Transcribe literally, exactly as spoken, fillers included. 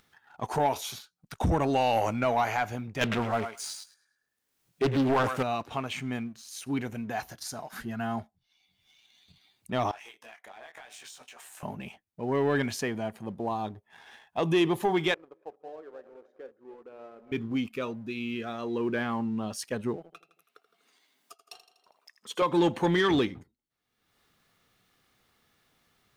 across the court of law and know I have him dead to rights. It'd be worth a punishment sweeter than death itself, you know? No, I hate that guy. That guy's just such a phony. But we're, we're going to save that for the blog. L D, before we get into the football, your regular scheduled uh, midweek L D uh, lowdown uh, schedule. Let's talk a little Premier League.